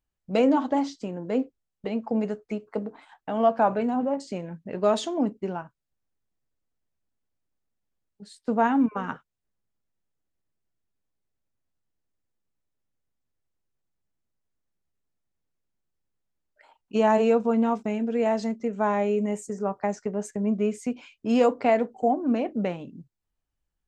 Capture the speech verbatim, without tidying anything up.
bem nordestino, bem, bem comida típica, é um local bem nordestino. Eu gosto muito de lá. Tu vai amar. E aí eu vou em novembro e a gente vai nesses locais que você me disse e eu quero comer bem.